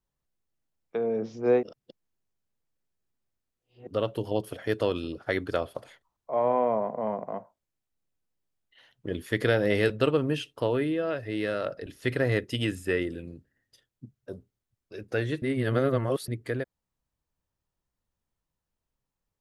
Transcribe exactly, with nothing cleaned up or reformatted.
آه، ازاي؟ ضربته وخبط في الحيطة والحاجب بتاعه اتفتح. اه اه اه. الفكرة هي الضربة مش قوية، هي الفكرة هي بتيجي ازاي، لأن التايجيت دي يعني مثلا لما عاوز نتكلم